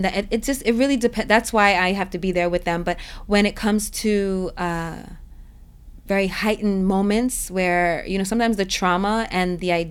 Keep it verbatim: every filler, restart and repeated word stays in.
It, it just, it really depends. That's why I have to be there with them. But when it comes to uh, very heightened moments where, you know, sometimes the trauma and the idea